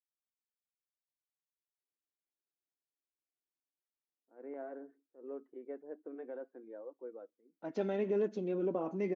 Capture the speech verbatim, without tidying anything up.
अरे यार चलो ठीक है, तो तुमने गलत सुन लिया होगा, कोई बात नहीं। अच्छा मैंने गलत सुन लिया, मतलब आपने